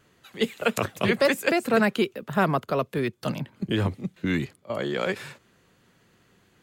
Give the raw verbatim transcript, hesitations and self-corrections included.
Pet- Petra näki häämatkalla Pyyttonin. Ja hyi. Ai ai.